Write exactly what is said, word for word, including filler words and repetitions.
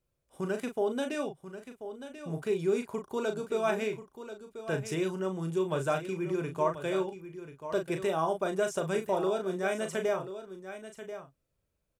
हुनखे फोन न ॾियो, हुनखे फोन न ॾियो, मूंखे इहो ई खुटको लॻो पियो आहे त जे हुन मुंहिंजो मज़ाक़ी वीडियो रिकॉर्ड कयो त किथे आउं पंहिंजा सभई फॉलोअर विञाए न छॾियां।